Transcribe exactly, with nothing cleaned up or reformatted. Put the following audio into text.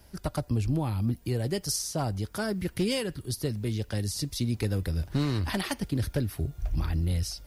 التقت مجموعة من الإرادات الصادقة بقيادة الأستاذ باجي قائد السبسي كذا وكذا. مم. احنا حتى كي نختلفوا مع الناس